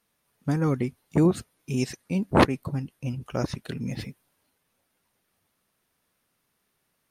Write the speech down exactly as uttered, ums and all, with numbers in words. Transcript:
Melodic use is infrequent in classical music.